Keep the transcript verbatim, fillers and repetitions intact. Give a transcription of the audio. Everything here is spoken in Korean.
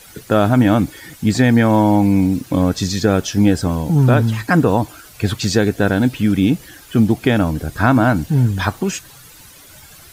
하면 이재명 어, 지지자 중에서가 음. 약간 더 계속 지지하겠다라는 비율이 좀 높게 나옵니다. 다만 음. 바꿀 수